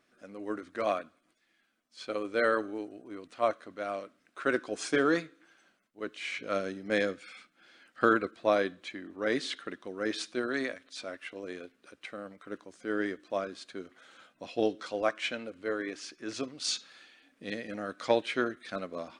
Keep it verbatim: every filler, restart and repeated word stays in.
and the Word of God. So there we'll, we will talk about critical theory, which uh, you may have heard applied to race, critical race theory. It's actually a, a term. Critical theory applies to a whole collection of various isms in, in our culture, kind of a